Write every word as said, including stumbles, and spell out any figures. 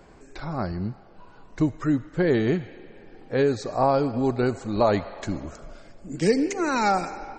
time to prepare as I would have liked to. ngenxa